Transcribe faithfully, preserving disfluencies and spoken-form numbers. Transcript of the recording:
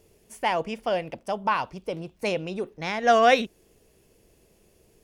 แซวพี่เฟิร์นกับเจ้าบ่าวพี่เจมมี่เจมไม่หยุดแน่เลย